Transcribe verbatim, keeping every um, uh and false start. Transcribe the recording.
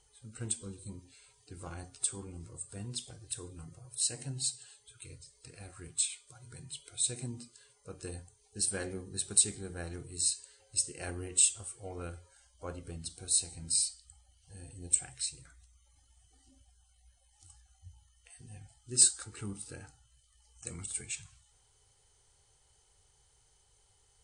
So in principle you can divide the total number of bends by the total number of seconds to get the average body bends per second, but the this value, this particular value is is the average of all the body bends per seconds uh, in the tracks here. And uh, this concludes the demonstration.